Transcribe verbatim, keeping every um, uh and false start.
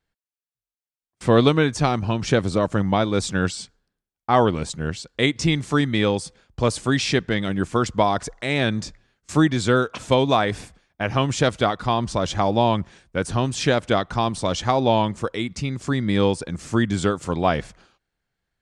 For a limited time, Home Chef is offering my listeners, our listeners, eighteen free meals plus free shipping on your first box and free dessert for life at homechef.com slash how long. That's homechef.com slash how long for eighteen free meals and free dessert for life.